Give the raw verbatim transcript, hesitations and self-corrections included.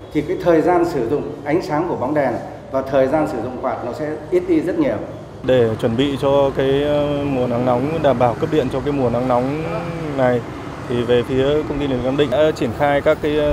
thì cái thời gian sử dụng ánh sáng của bóng đèn và thời gian sử dụng quạt nó sẽ ít đi rất nhiều. Để chuẩn bị cho cái mùa nắng nóng, đảm bảo cấp điện cho cái mùa nắng nóng này thì về phía công ty điện lực Nam Định đã triển khai các cái